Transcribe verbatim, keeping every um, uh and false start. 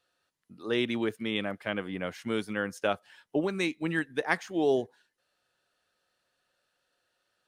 lady with me and I'm kind of, you know, schmoozing her and stuff. But when they, when you're the actual